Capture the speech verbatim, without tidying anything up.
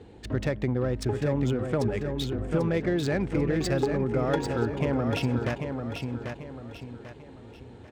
protecting the rights of films or filmmakers. Filmmakers and theaters have no regard for camera machine